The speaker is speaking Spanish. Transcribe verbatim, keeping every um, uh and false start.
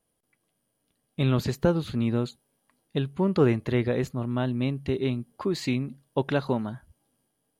En los Estados Unidos, el punto de entrega es normalmente en Cushing, Oklahoma.